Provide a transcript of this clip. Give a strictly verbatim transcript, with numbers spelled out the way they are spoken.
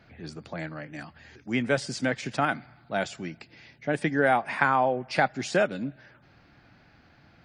is the plan right now. We invested some extra time last week trying to figure out how chapter seven